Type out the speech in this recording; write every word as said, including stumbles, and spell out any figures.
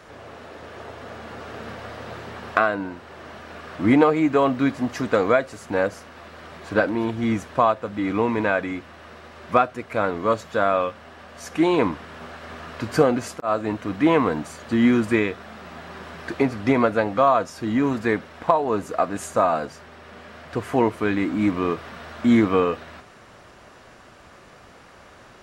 And we know he don't do it in truth and righteousness, so that means he's part of the Illuminati, Vatican, Rothschild scheme to turn the stars into demons, to use the to, into demons and gods, to use the powers of the stars to fulfill the evil, evil